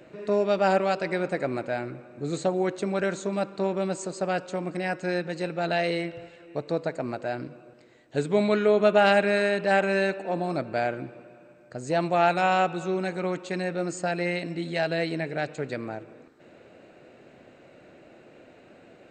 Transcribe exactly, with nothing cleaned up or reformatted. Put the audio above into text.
በባህሩ አጠገብ ተቀመጠ። ብዙ ሰዎችም ወደ እርሱ መጥቶ በመሰብሰባቸው ምክንያት በጀልባ ላይ ወጥቶ ተቀመጠ። ሕዝቡም ሁሉ በባህር ዳር ቆመው ነበር። ከዚያም በኋላ ብዙ ነገሮችን በምሳሌ እንዲያለ ይነግራቸው ጀመር።